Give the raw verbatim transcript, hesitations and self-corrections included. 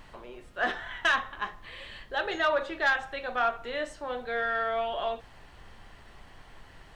Let me know what you guys think about this one, girl. Okay.